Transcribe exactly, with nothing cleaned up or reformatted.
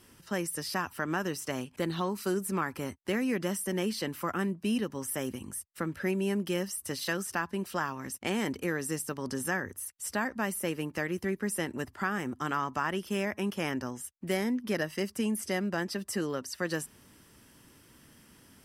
place to shop for Mother's Day than Whole Foods Market. They're your destination for unbeatable savings, from premium gifts to show-stopping flowers and irresistible desserts. Start by saving thirty-three percent with Prime on all body care and candles. Then get a fifteen-stem bunch of tulips for just